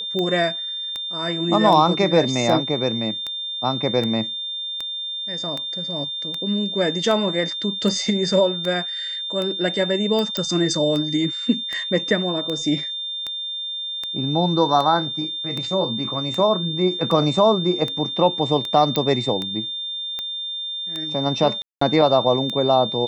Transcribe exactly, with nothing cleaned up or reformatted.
oppure hai No, un'idea no, un po' anche per me, diversa? anche per me, anche per me. Esatto, esatto. Comunque diciamo che il tutto si risolve con la chiave di volta sono i soldi, mettiamola così. Il mondo va avanti per i soldi, con i soldi, con i soldi e purtroppo soltanto per i soldi. Eh, Cioè non c'è pur- alternativa da qualunque lato